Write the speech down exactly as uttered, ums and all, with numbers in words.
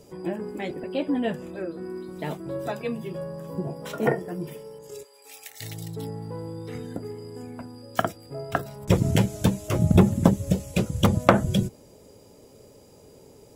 Ừ, mày phải kép nữa nè. Ừ. Đâu. Ba kem gì? Kép cầm.